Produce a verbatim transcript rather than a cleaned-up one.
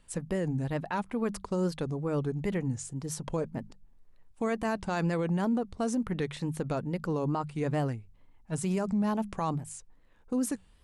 have been that have afterwards closed on the world in bitterness and disappointment. For at that time there were none but pleasant predictions about Niccolo Machiavelli as a young man of promise, who was a